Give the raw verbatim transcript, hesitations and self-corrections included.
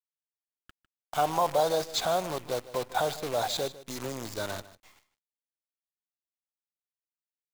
اما بعد از چند مدت با ترس و وحشت بیرون می‌زند.